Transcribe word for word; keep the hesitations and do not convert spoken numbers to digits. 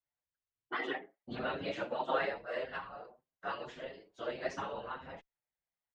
但是你们平时工作也会两个办公室做一个项目吗？还是？